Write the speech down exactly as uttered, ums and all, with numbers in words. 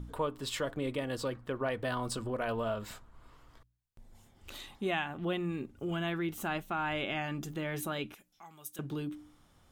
quote that struck me again as like the right balance of what I love. Yeah, when when I read sci-fi and there's like almost a blue